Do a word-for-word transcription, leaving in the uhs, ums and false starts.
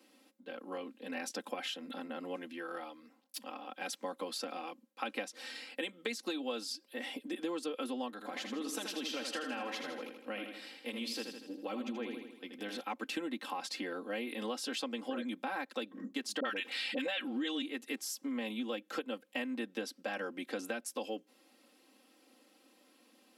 that wrote and asked a question on, on one of your um, uh, Ask Marcos uh, podcasts, and it basically was there was a, it was a longer question, but it was essentially, should I start now or should I wait, right? And you said, why would you wait? Like, there's opportunity cost here, right? Unless there's something holding you back, like, get started. And that really, it, it's man, you like couldn't have ended this better, because that's the whole